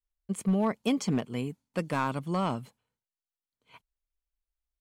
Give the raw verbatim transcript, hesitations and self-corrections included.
more intimately the God of love.